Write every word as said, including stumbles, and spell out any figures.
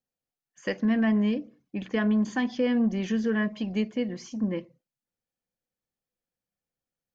Cette même année, il termine cinquième des Jeux olympiques d'été de Sydney.